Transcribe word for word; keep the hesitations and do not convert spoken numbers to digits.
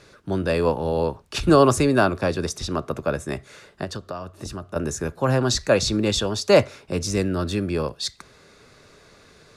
問題を昨日のセミナーの会場でしてしまったとかですね、ちょっと慌ててしまったんですけど、ここら辺もしっかりシミュレーションをして、事前の準備をしっかり